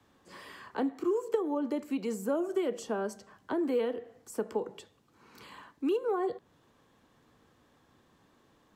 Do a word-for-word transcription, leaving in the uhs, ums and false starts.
and prove the world that we deserve their trust and their support. Meanwhile,